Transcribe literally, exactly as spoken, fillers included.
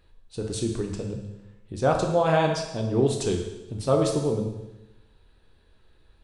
said the superintendent. "He's out of my hands, and yours too, and so is the woman."